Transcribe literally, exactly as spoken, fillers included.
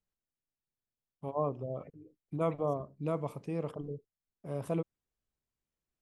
اه ده لعبة لعبة خطيرة. خلي آه، خلي